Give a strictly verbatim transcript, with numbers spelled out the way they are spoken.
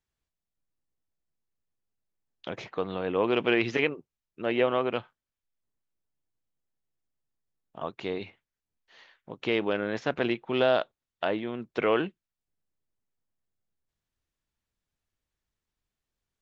Es que con lo del ogro, pero dijiste que no había un ogro. Ok, ok, bueno, en esta película hay un troll.